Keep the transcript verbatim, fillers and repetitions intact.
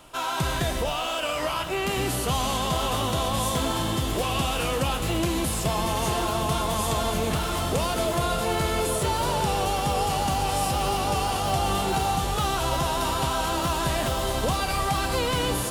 What a rotten song. What a rotten song. What a rotten song. Oh my. What a rotten